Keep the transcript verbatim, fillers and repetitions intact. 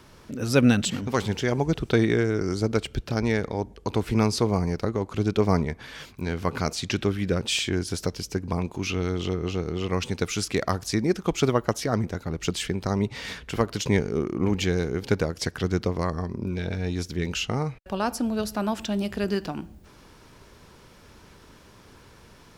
zewnętrznym. No właśnie, czy ja mogę tutaj zadać pytanie o, o to finansowanie, tak? O kredytowanie wakacji. Czy to widać ze statystyk banku, że, że, że, że rośnie te wszystkie akcje, nie tylko przed wakacjami, tak, ale przed świętami. Czy faktycznie ludzie, wtedy akcja kredytowa jest większa? Polacy mówią stanowczo nie kredytom.